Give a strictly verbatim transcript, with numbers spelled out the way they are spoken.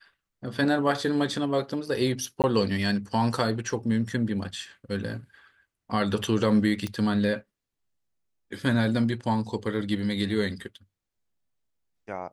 Ya Fenerbahçe'nin maçına baktığımızda Eyüpspor'la oynuyor. Yani puan kaybı çok mümkün bir maç. Öyle Arda Turan büyük ihtimalle Fener'den bir puan koparır gibime geliyor en kötü. Ya